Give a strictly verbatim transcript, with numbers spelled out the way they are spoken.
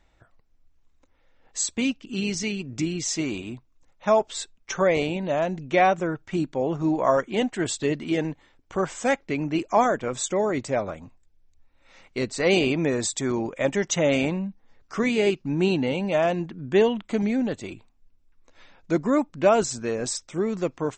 Speakeasy D C helps train and gather people who are interested in perfecting the art of storytelling. Its aim is to entertain, create meaning, and build community. The group does this through the performance